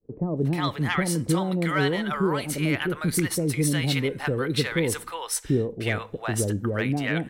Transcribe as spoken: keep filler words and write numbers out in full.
Calvin Harrison, Calvin Harrison Tom McGurran are right here at the most listened to station in Pembrokeshire. It is, of course, Pure West Radio.